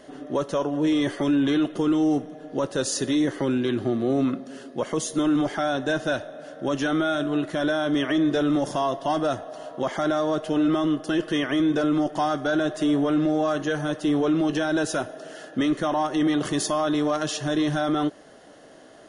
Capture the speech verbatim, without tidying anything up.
وترويح للقلوب وتسريح للهموم، وحسن المحادثة وجمال الكلام عند المخاطبة، وحلاوة المنطق عند المقابلة والمواجهة والمجالسة من كرائم الخصال وأشهرها من